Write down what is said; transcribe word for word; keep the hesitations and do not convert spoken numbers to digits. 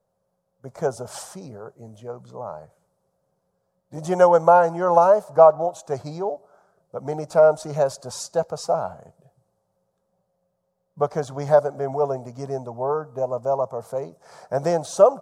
because of fear in Job's life. Did you know in my and your life, God wants to heal, but many times He has to step aside because we haven't been willing to get in the Word, develop our faith. And then sometimes